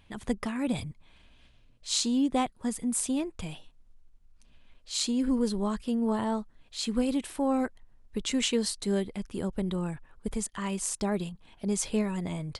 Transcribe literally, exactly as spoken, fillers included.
of the garden, she that was enceinte, she who was walking while she waited for... Petruchio stood at the open door with his eyes starting and his hair on end.